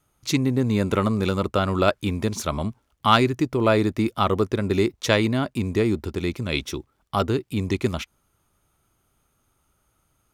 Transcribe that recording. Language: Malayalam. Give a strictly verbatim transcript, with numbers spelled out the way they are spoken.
ചിന്നിന്റെ നിയന്ത്രണം നിലനിർത്താനുള്ള ഇന്ത്യൻ ശ്രമം ആയിരത്തി തൊള്ളായിരത്തി അറുപത്തിരണ്ടിലെ ചൈന, ഇന്ത്യ യുദ്ധത്തിലേക്ക് നയിച്ചു, അത് ഇന്ത്യക്ക് നഷ്ട.